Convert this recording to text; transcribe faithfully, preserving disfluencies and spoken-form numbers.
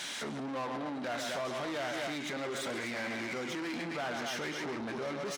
گوناگون در سالهای اخیر جناب صالحی امیری راجع به این ورزش‌های پرمدال